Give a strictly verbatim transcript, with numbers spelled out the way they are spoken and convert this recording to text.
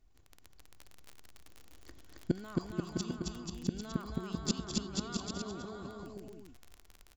Нахуй идите, нахуй идите, нахуй.